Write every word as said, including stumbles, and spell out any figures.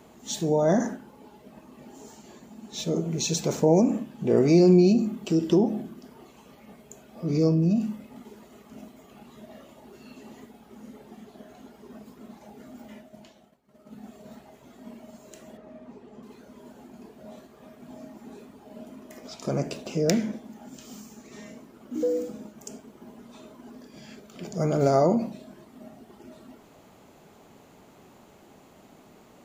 It's the wire. So this is the phone, the Realme Q two. Realme. Let's connect it here. Click on allow.